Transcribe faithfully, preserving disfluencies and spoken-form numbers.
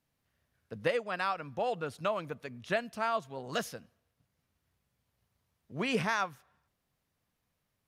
But they went out in boldness, knowing that the Gentiles will listen. We have